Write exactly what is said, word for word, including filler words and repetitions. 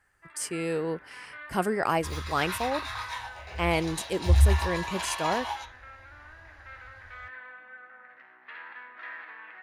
to cover your eyes with a blindfold, and it looks like you're in pitch dark.